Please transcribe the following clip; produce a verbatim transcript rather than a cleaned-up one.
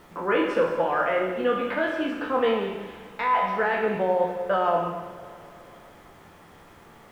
great so far. And, you know, because he's coming at Dragon Ball, um,